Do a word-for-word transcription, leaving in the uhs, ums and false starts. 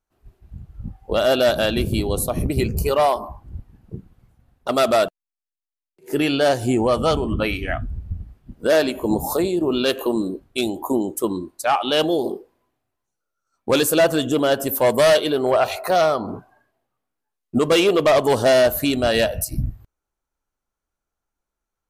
وعلى آله وصحبه الكرام أما بعد ذكر الله وذروا البيع ذلكم خير لكم إن كنتم تعلمون ولصلاة الجمعة فضائل وأحكام نبين بعضها فيما يأتي